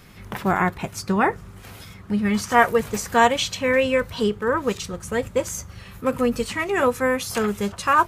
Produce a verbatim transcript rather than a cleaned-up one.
for our pet store. We're going to start with the Scottish Terrier paper, which looks like this. We're going to turn it over so the top